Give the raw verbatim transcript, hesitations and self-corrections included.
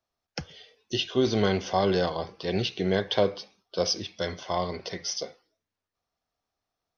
Ich grüße meinen Fahrlehrer, der nicht gemerkt hat, dass ich beim Fahren texte.